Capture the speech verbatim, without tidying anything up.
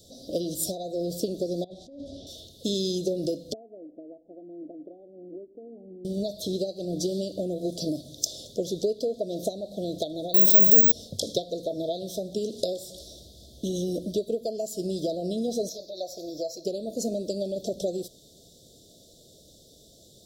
el sábado cinco de marzo, y donde todos y todas podamos encontrar un hueco, una actividad que nos llene o nos guste más. Por supuesto, comenzamos con el carnaval infantil, ya que el carnaval infantil es, yo creo que es la semilla, los niños son siempre la semilla. Si queremos que se mantengan nuestras tradiciones,